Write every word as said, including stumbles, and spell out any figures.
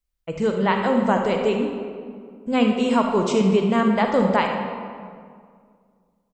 Thượng Lãn Ông và Tuệ Tĩnh. Ngành y học cổ truyền Việt Nam đã tồn tại